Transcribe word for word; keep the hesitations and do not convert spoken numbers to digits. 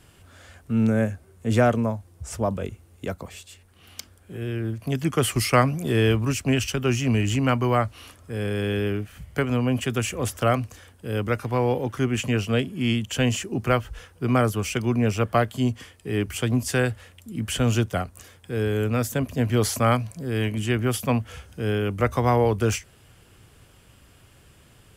ziarno słabej jakości. Nie tylko susza. Wróćmy jeszcze do zimy. Zima była w pewnym momencie dość ostra. Brakowało okrywy śnieżnej i część upraw wymarzło, szczególnie rzepaki, pszenice i pszeniżyta. Następnie wiosna, gdzie wiosną brakowało deszczu.